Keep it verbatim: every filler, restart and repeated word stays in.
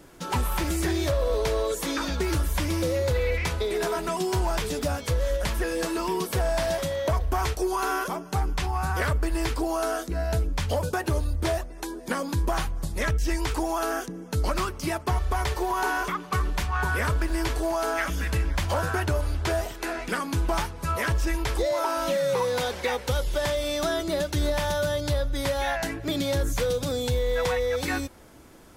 See, oh, see, see, yeah. You never know what you got until you lose it. Papa kwa, yabini kwa, ombe dompe, namba, nyachin kwa, onodia papa kwa, yabini kwa, ombe dompe, namba, nyachin kwa. Waka papa, wanyabia, wanyabia, mini asomu ye.